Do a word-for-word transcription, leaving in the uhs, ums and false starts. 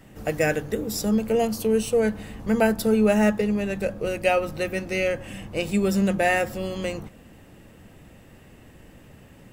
I gotta do. So make a long story short, remember I told you what happened when a, when a guy was living there and he was in the bathroom and